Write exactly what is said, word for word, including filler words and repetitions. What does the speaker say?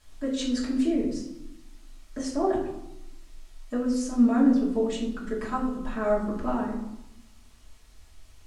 But she was confused. As followed. There was some moments before she could recover the power of reply.